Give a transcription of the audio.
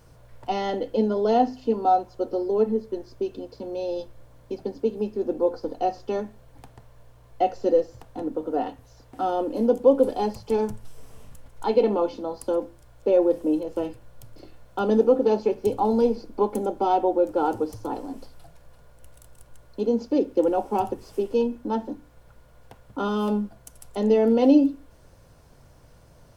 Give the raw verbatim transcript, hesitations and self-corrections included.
And in the last few months, what the Lord has been speaking to me, he's been speaking to me through the books of Esther, Exodus, and the book of Acts. Um, in the book of Esther, I get emotional, so bear with me as I... Um, in the book of Esther, it's the only book in the Bible where God was silent. He didn't speak. There were no prophets speaking, nothing. Um, and there are many